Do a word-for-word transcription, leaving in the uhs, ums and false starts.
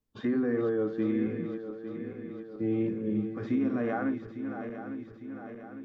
posible, digo yo, sí, sí, pues sí, es la llave, sí, la llave, sí, la llave.